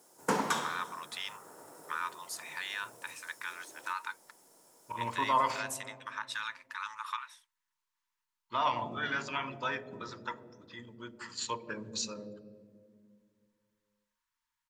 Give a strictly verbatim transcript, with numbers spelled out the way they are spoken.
بروتين مع دهون صحية، تحسب الكالوريز بتاعتك. وانا انت المفروض ايه في ثلاث اعرف. سنين ما حدش قالك الكلام ده خالص؟ لا، هم بيقولوا لي لازم اعمل دايت ولازم تاكل بروتين وبيض الصبح يعني، بس